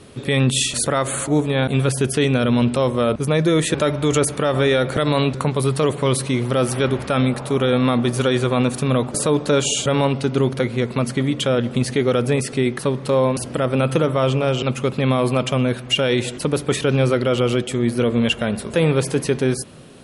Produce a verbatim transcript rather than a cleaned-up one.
Pięć spraw, głównie inwestycyjne, remontowe. Znajdują się tak duże sprawy jak remont kompozytorów polskich wraz z wiaduktami, który ma być zrealizowany w tym roku. Są też remonty dróg takich jak Mackiewicza, Lipińskiego, Radzyńskiej. Są to sprawy na tyle ważne, że na przykład nie ma oznaczonych przejść, co bezpośrednio zagraża życiu i zdrowiu mieszkańców. Te inwestycje to jest